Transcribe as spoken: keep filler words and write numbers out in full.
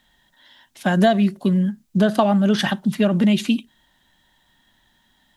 فده بيكون ده طبعا ملوش حق فيه، ربنا يشفيه.